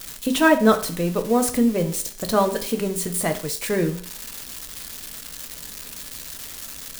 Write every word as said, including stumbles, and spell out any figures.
He tried not to be, but was convinced that all that Higgins had said was true.